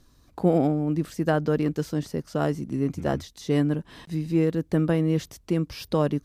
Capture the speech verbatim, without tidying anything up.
com diversidade de orientações sexuais e de identidades de género, viver também neste tempo histórico